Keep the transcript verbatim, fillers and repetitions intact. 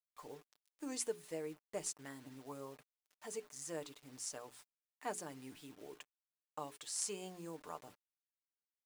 who is the very best man in the world, has exerted himself, as I knew he would, after seeing your brother.